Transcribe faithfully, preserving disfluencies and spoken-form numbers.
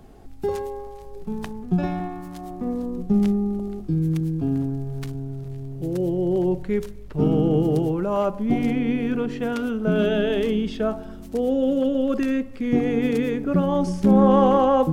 che po la birchelleisha, o de che gran